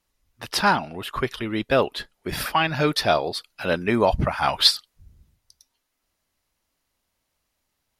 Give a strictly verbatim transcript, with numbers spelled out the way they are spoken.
The town was quickly rebuilt, with fine hotels and a new opera house.